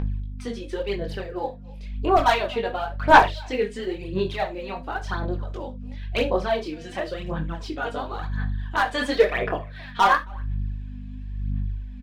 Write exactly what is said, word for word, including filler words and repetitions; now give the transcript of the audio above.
自己则变得脆弱。英文蛮有趣的吧 ？crush 这个字的语义居然跟用法差那么多。哎，我上一集不是才说英文很乱七八糟吗？啊，这次就改口。好啦，